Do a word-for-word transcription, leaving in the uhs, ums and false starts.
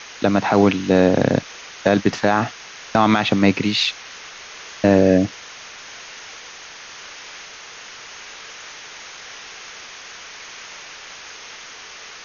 لما تحول ل- لقلب دفاع نوعا ما عشان ما يجريش. آه،